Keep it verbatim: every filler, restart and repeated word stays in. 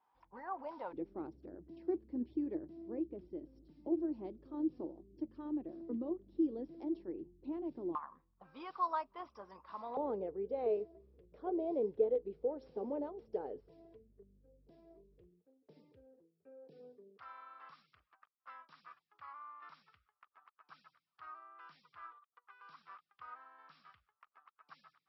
rear window defroster, trip computer, brake assist, overhead console, tachometer, remote keyless entry, panic alarm. A vehicle like this doesn't come along every day. Come in and get it before someone else does.